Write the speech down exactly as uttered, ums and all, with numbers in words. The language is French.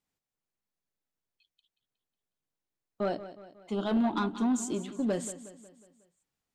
Ouais, c'est vraiment intense et du coup, bah, c